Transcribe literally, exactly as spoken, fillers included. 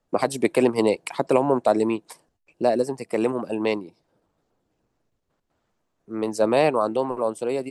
ما حدش بيتكلم هناك حتى لو هم متعلمين. لا، لازم تتكلمهم الماني من زمان، وعندهم العنصريه دي